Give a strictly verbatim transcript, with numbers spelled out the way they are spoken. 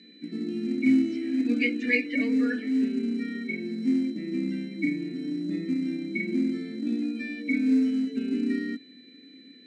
We'll get draped over.